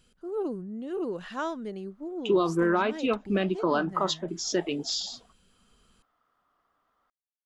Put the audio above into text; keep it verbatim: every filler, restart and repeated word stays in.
Who knew how many wolves to a variety of medical and cosmetic settings.